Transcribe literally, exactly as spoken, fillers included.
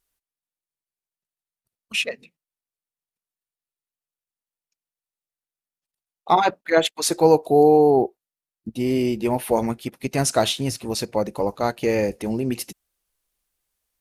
Oxente. Ah, é porque eu acho que você colocou de, de uma forma aqui, porque tem as caixinhas que você pode colocar, que é, tem um limite.